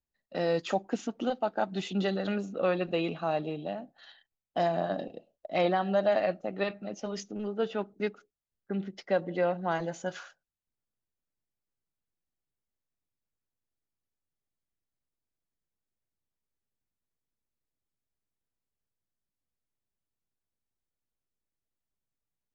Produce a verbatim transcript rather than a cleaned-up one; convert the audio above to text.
Ee, çok kısıtlı fakat düşüncelerimiz öyle değil haliyle. Ee, Eylemlere entegre etmeye çalıştığımızda çok büyük sıkıntı çıkabiliyor maalesef.